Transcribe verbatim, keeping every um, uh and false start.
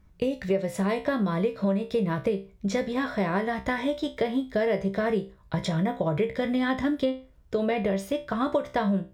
एक व्यवसाय का मालिक होने के नाते जब यह ख्याल आता है कि कहीं कर अधिकारी अचानक ऑडिट करने आ धमके, तो मैं डर से कांप उठता हूँ।